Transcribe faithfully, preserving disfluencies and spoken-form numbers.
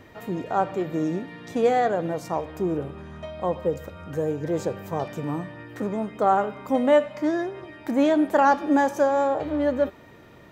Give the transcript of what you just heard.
Fui à T V I, que era nessa altura ao pé da Igreja de Fátima, perguntar como é que podia entrar nessa vida.